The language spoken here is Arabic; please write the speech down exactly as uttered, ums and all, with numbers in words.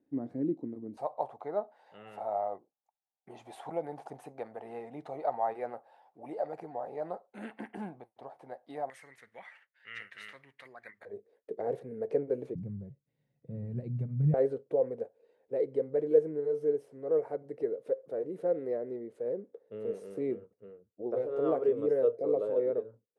مع خالي كنا بنسقط وكده، ف إمم. مش بسهولة إن أنت تمسك جمبرية، ليه طريقة معينة وليه أماكن معينة بتروح تنقيها مثلا في البحر عشان إمم، إمم. تصطاد وتطلع جمبري، تبقى عارف إن المكان ده اللي فيه الجمبري. آه لا الجمبري عايز الطعم ده، لا الجمبري لازم ننزل السنارة لحد كده، ف... فدي فن يعني، فاهم، في إمم، إمم، الصيد، إمم، إمم. تعرف إن أنا وتطلع عمري ما كبيرة اصطدت تطلع والله قبل صغيرة. كده؟